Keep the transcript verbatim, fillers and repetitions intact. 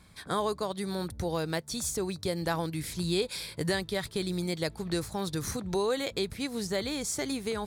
Un record du monde pour Mathys ce week-end a rendu Flier. Dunkerque éliminé de la Coupe de France de football. Et puis vous allez saliver en